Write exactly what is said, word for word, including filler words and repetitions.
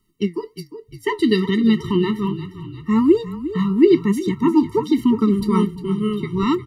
Écoute, ça tu devrais le mettre en avant. Ah oui, ah oui, parce qu'il n'y a pas beaucoup qui font comme toi, tu vois.